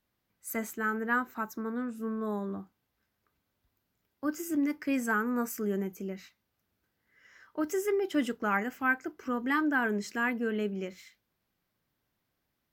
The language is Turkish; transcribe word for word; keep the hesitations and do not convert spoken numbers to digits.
Seslendiren Fatma Nur Zunluoğlu. Otizmde kriz anı nasıl yönetilir? Otizmli çocuklarda farklı problem davranışlar görülebilir.